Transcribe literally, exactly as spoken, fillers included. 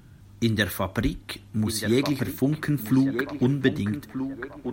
In der Fabrik muss jeglicher Funkenflug unbedingt